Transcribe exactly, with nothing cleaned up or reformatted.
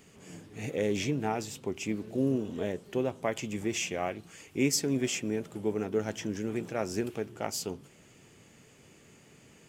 É, ginásio esportivo com é, toda a parte de vestiário. Esse é o investimento que o governador Ratinho Júnior vem trazendo para a educação.